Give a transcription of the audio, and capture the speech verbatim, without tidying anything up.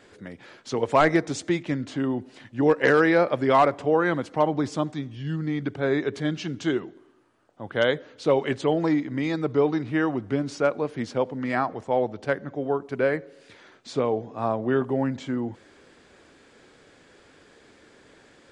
me. So if I get to speak into your area of the auditorium, it's probably something you need to pay attention to. Okay? So it's only me in the building here with Ben Setliff. He's helping me out with all of the technical work today. So uh, we're going to